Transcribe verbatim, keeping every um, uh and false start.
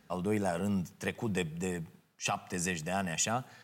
al doilea rând trecut de, de șaptezeci de ani așa,